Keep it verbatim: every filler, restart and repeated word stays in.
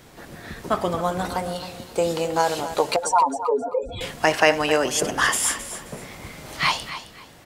まあ、この真ん中に電源があるのと、お客さんも Wi-Fi も用意してます。